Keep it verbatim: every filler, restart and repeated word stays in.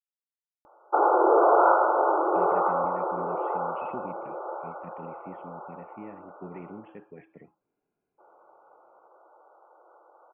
La pretendida conversión súbita al catolicismo parecía encubrir un secuestro.